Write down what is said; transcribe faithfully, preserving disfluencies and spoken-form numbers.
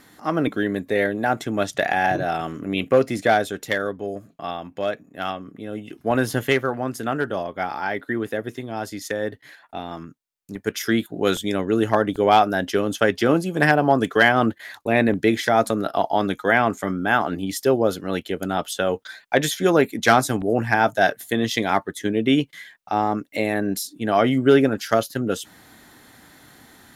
I'm in agreement there. Not too much to add. Um, I mean, both these guys are terrible. Um, but um, you know, you- one is a favorite, one's an underdog. I, I agree with everything Ozzy said. Um, Patrick was, you know, really hard to go out in that Jones fight. Jones even had him on the ground, landing big shots on the uh, on the ground from Mount, and he still wasn't really giving up. So I just feel like Johnson won't have that finishing opportunity. Um, and you know, are you really going to trust him to